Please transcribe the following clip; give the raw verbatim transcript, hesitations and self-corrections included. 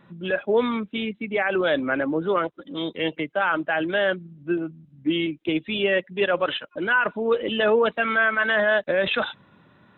بالحوم في سيدي علوان معنا موضوع انقطاع نتاع الماء بكيفيه كبيره برشا، نعرفوا الا هو ثم معناها شح